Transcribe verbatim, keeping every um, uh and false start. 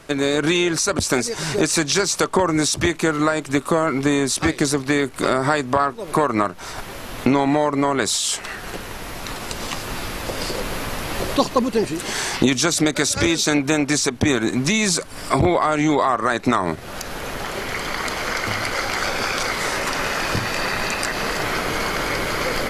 uh, real substance. It's uh, just a corner speaker like the, cor the speakers of the uh, Hyde Park corner. No more, no less. You just make a speech and then disappear. These who are you are right now.